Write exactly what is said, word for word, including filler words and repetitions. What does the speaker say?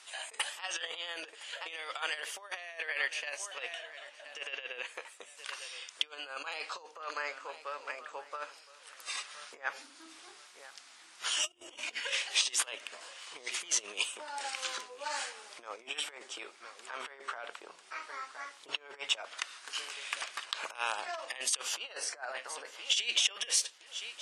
has her hand in her, on her forehead or at her chest, like, da-da-da-da-da. Doing the mea culpa, mea culpa, mea culpa. Yeah. Yeah. She's like, you're teasing me. No, you're just very cute. I'm very proud of you. You're doing a great job. Uh, and Sophia's got like the whole thing. She, she'll just, she,